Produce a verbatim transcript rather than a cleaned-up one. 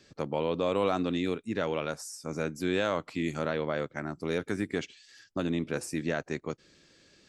a bal oldalról. Andoni Iraola lesz az edzője, aki a Rayo Vallecánától érkezik, és nagyon impresszív játékot